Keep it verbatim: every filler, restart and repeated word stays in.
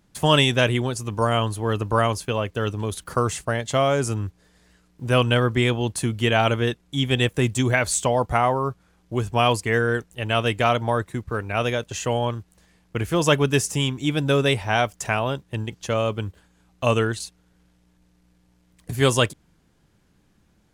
It's funny that he went to the Browns, where the Browns feel like they're the most cursed franchise, and they'll never be able to get out of it, even if they do have star power with Myles Garrett, and now they got Amari Cooper, and now they got Deshaun. But it feels like with this team, even though they have talent, and Nick Chubb and others, it feels like